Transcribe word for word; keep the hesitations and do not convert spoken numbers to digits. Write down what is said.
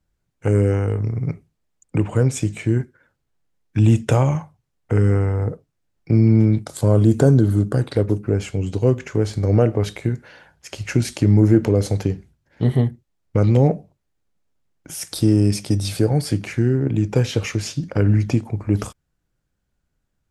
Euh, le problème, c'est que l'État, euh, mm, enfin, l'État ne veut pas que la population se drogue, tu vois, c'est normal parce que c'est quelque chose qui est mauvais pour la santé. Mhm. Maintenant, ce qui est, ce qui est différent, c'est que l'État cherche aussi à lutter contre le trafic.